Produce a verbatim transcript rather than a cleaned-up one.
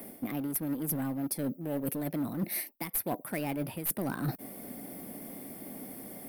in the eighties when Israel went to war with Lebanon. That's what created Hezbollah.